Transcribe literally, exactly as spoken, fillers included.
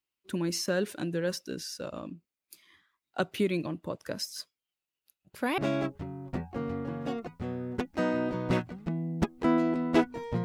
to myself, and the rest is um, appearing on podcasts. Right.